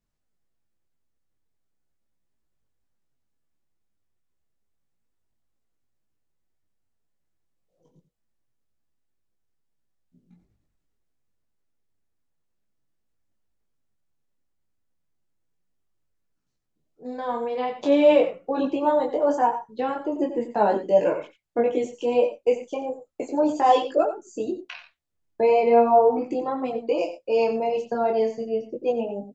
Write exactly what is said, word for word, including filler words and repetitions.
No, mira que últimamente, o sea, yo antes detestaba el terror, porque es que es que es muy sádico, sí, pero últimamente eh, me he visto varias series que tienen